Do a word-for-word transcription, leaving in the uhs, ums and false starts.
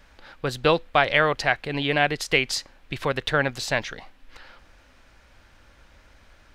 was built by Aerotech in the United States before the turn of the century.